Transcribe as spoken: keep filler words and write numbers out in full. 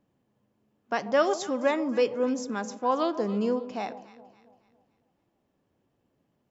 But those who rent bedrooms must follow the new cap.